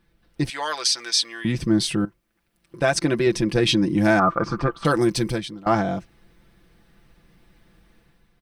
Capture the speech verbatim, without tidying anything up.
if you are listening to this and you're a youth minister, that's going to be a temptation that you have. It's a t- certainly a temptation that I have.